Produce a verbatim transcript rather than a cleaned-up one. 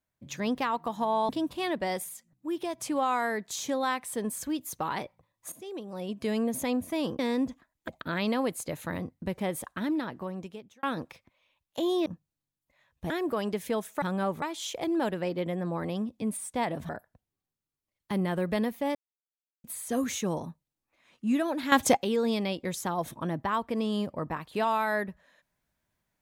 drink alcohol, and cannabis, we get to our chillax and sweet spot, seemingly doing the same thing. And I know it's different because I'm not going to get drunk. And but I'm going to feel hungover, fresh and motivated in the morning instead of her. Another benefit, it's social. You don't have to alienate yourself on a balcony or backyard